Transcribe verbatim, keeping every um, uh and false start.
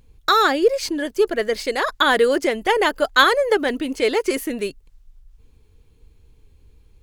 ఆ ఐరిష్ నృత్య ప్రదర్శన ఆ రోజంతా నాకు ఆనందమనిపించేలా చేసింది.